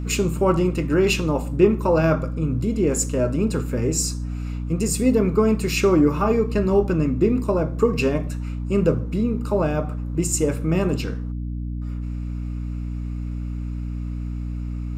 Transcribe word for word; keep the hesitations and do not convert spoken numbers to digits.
For the integration of BIMCollab in D D S C A D interface. In this video I'm going to show you how you can open a BIMCollab project in the BIMCollab B C F Manager.